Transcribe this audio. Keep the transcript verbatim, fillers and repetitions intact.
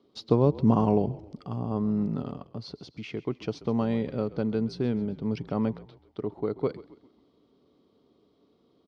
Cestovat málo a, mm, a s- spíš jako často mají eh, tendenci, my tomu říkáme k- trochu jako